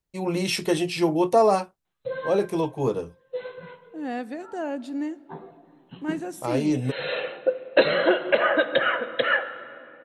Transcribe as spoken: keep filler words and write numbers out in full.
e o lixo que a gente jogou tá lá. Olha que loucura. É verdade, né? Mas assim, Aí